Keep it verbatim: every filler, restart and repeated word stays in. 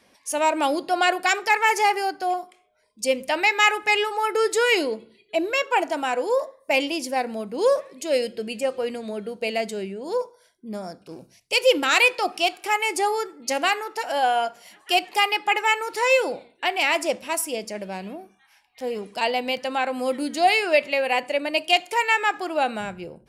સવારમાં હું તો મારું કામ કરવા જ આવ્યો હતો. જેમ તમે મારું પહેલું મોઢું જોયું એમ મેં પણ તમારું પહેલી જ વાર મોઢું જોયું હતું. બીજા કોઈનું મોઢું પહેલાં જોયું ન હતું. તેથી મારે તો કેદખાને જવું જવાનું કેદખાને પડવાનું થયું અને આજે ફાંસીએ ચડવાનું થયું. કાલે મેં તમારું મોઢું જોયું એટલે રાત્રે મને કેદખાનામાં પૂરવામાં આવ્યો.